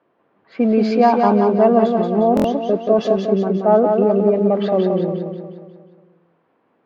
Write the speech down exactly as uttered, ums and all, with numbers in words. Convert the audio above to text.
S'inicià amb novel·les menors de to sentimental i ambient barceloní.